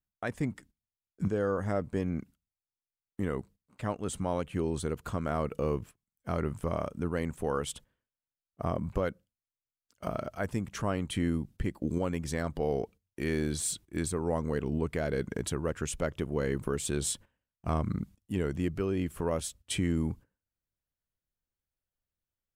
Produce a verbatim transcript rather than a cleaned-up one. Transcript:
I think there have been, you know, countless molecules that have come out of out of uh, the rainforest, um, but uh, I think trying to pick one example is is the wrong way to look at it. It's a retrospective way versus, um, you know, the ability for us to